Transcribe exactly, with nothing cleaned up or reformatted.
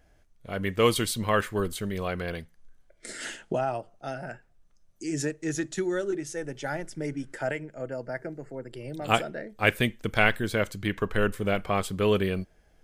I mean, those are some harsh words from Eli Manning. Wow. Uh, is it is it too early to say the Giants may be cutting Odell Beckham before the game on I, Sunday? I think the Packers have to be prepared for that possibility. And